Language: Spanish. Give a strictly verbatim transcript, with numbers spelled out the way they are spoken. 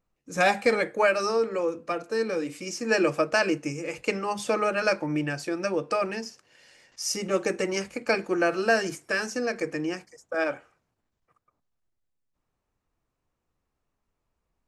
Sabes que recuerdo lo, parte de lo difícil de los fatalities es que no solo era la combinación de botones, sino que tenías que calcular la distancia en la que tenías que estar.